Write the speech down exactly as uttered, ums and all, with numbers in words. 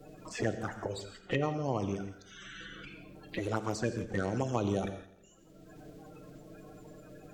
ciertas cosas. ¿Qué vamos a validar? Es la fase de testeo. Vamos a validar